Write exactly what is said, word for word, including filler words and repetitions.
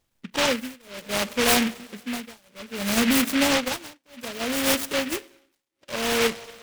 तो इसी रहेगा, थोड़ा इसमें क्या होगा कि हमें बीच में होगा ना तो जगह भी वेस्ट होगी और